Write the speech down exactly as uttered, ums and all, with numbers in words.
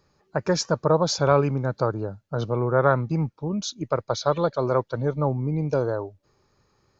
Aquesta prova serà eliminatòria, es valorarà amb vint punts i per passar-la caldrà obtenir-ne un mínim de deu.